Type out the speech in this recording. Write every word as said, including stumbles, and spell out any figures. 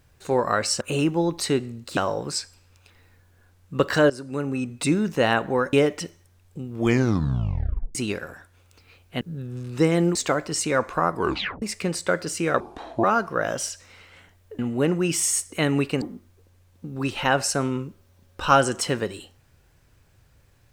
for ourselves, able to give ourselves, because when we do that, we're it will easier. And then start to see our progress. We can start to see our progress, and when we and we can we have some positivity.